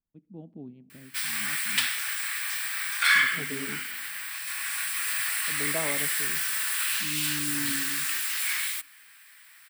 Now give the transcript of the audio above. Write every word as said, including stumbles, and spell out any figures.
Muito bom, pô. O gameplay é bem, é bem da hora, assim. E...